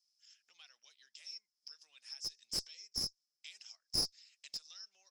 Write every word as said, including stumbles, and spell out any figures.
No matter what your game, Riverwind has it in spades and hearts. And to learn more